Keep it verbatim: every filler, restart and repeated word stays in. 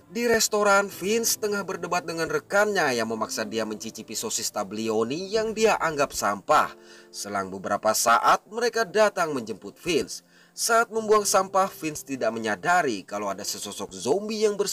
Di restoran, Vince tengah berdebat dengan rekannya yang memaksa dia mencicipi sosis tablioni yang dia anggap sampah. Selang beberapa saat, mereka datang menjemput Vince. Saat membuang sampah, Vince tidak menyadari kalau ada sesosok zombie yang bersembunyi